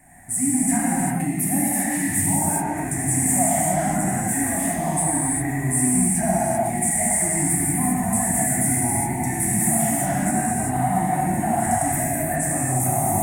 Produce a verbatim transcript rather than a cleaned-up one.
Sieben Tage gibt's leichter geht's wohl. Intensivfahrschein und Führerscheinausbildung in nur sieben Tagen geht's exklusiv mit null Prozent Finanzierung. Intensivfahrschein